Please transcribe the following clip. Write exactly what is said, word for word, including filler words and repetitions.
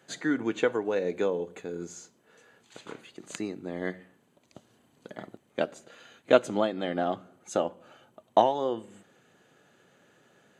screwed whichever way I go, because I don't know if you can see in there. There, got got some light in there now. So all of